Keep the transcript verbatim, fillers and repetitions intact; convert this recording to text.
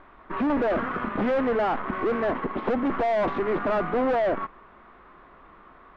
chiude, tienila in subito a sinistra due